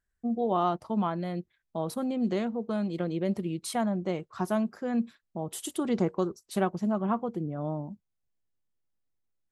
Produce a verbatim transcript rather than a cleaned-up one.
홍보와 더 많은 어, 손님들 혹은 이런 이벤트를 유치하는데 가장 큰 어, 추진돌이 될 것이라고 생각을 하거든요.